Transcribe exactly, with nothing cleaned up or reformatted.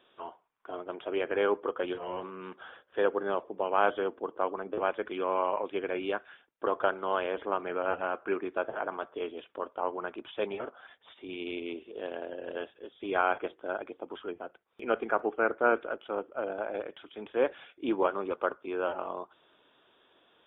no, que, que em sabia greu, però que jo fer de coordinador del futbol base o portar algun any de base que jo els hi agraïa, però que no és la meva prioritat ara mateix, és portar algun equip sènior si, eh, si hi ha aquesta, aquesta possibilitat. I no tinc cap oferta, et, et, et, et soc sincer, i bueno, i a partir de